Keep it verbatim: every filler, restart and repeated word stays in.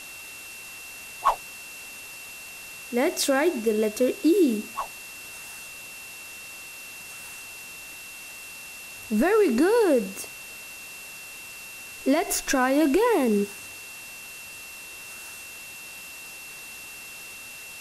Let's write the letter E. Very good. Let's try again.